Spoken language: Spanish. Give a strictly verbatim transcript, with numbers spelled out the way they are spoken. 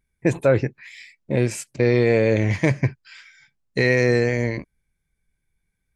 Está bien. Este, eh,